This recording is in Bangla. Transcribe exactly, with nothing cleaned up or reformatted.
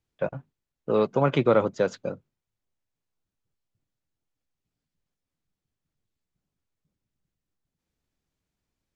টা। তো তোমার কি করা হচ্ছে আজকাল?